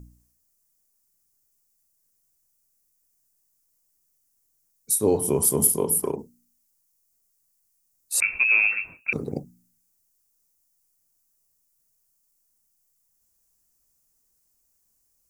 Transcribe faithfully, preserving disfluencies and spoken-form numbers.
そうそうそうそうそう。だと思